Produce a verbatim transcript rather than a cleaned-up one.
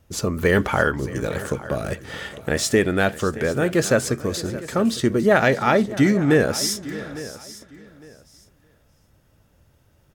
some vampire movie that I flipped by, and I stayed in that for a bit. And I guess that's the closest it comes to. But yeah, I, I do miss